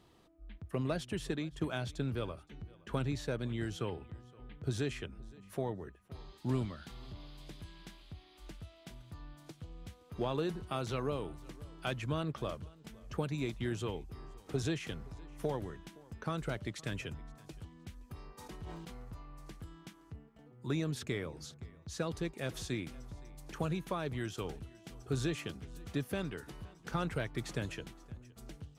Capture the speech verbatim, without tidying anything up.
From Leicester City to Aston Villa, twenty-seven years old. Position, forward. Rumor. Walid Azaro, Ajman Club, twenty-eight years old. Position, forward. Contract extension. Liam Scales, Celtic F C, twenty-five years old. Position, defender. Contract extension.